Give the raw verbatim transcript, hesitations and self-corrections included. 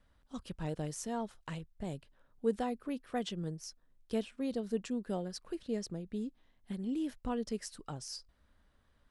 Occupy thyself, I beg, with thy Greek regiments, get rid of the Jew girl as quickly as may be, and leave politics to us.